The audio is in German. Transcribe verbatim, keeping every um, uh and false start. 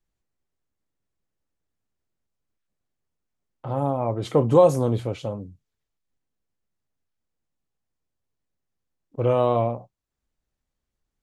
Ah, aber ich glaube, du hast es noch nicht verstanden. Oder